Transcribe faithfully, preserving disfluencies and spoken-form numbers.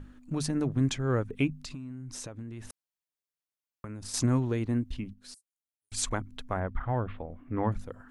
was in the winter of eighteen seventy-three, when the snow-laden peaks were swept by a powerful norther.